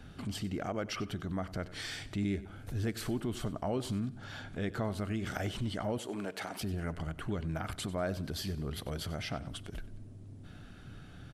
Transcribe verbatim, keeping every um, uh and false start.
hier die Arbeitsschritte gemacht hat. Die sechs Fotos von außen, äh, Karosserie, reichen nicht aus, um eine tatsächliche Reparatur nachzuweisen. Das ist ja nur das äußere Erscheinungsbild.